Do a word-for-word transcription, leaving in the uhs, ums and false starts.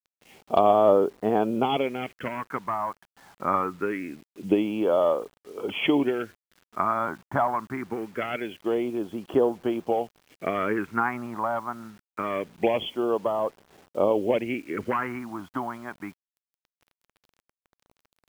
uh, and not enough talk about uh, the the uh, shooter uh, telling people God is great as he killed people. Uh, his nine eleven uh, bluster about uh, what he why he was doing it.